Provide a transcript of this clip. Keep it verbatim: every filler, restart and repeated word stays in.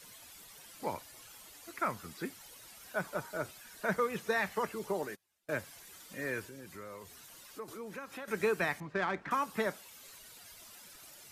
What? Accountancy? Oh, is that what you call it? Uh, yes, very droll. Look, you'll just have to go back and say, I can't pay...